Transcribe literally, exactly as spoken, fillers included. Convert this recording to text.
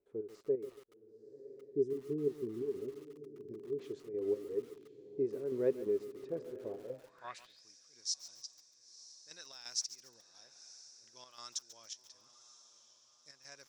for the state. His return from Munich, then anxiously awaited, his unreadiness to testify, cautiously criticized. Then at last he had arrived, had gone on to Washington, and had